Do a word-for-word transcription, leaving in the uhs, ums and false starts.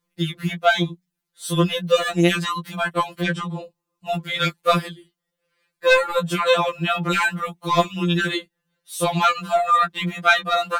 TV ପାଇଁ Sony ଦ୍ୱାରା ନିଆଯାଉଥିବା ଟଙ୍କା ଯୋଗୁଁ ମୁଁ ବିରକ୍ତ ହେଲି, କାରଣ ଜଣେ ଅନ୍ୟ ବ୍ରାଣ୍ଡରୁ କମ୍ ମୂଲ୍ୟରେ ସମାନ ଧରଣର ଟିଭି ପାଇପାରନ୍ତା